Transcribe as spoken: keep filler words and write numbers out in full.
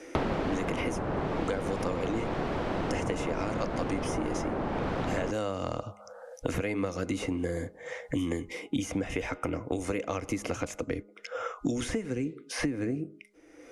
لذاك الحزب وكاع فوطاو عليه تحت شعار الطبيب السياسي. هذا فري ما غاديش ان ان يسمح في حقنا وفري ارتيست لاخاطش طبيب. وسي فري سي فري